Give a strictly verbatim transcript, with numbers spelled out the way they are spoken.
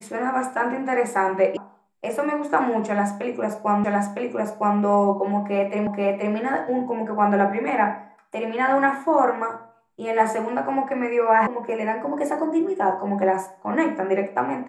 Suena bastante interesante. Eso me gusta mucho en las películas cuando las películas cuando como que, term- que termina un, como que cuando la primera termina de una forma y en la segunda como que medio ah, como que le dan como que esa continuidad, como que las conectan directamente.